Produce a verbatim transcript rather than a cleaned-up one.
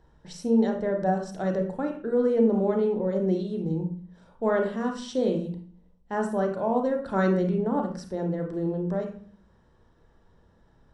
are seen at their best either quite early in the morning or in the evening, or in half shade, as like all their kind they do not expand their bloom in bright